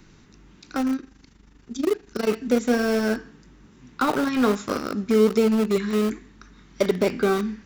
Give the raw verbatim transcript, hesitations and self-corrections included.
Um, do you like there's a outline of a building behind at the background?